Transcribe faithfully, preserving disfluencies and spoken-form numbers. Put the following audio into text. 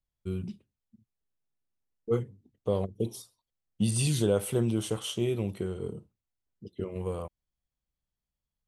Euh, ouais, bah, en fait, ils se disent j'ai la flemme de chercher, donc, euh, donc, euh, on va.